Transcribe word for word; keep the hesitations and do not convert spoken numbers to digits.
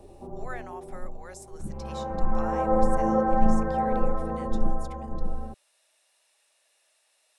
or an offer or a solicitation to buy or sell any security or financial instrument.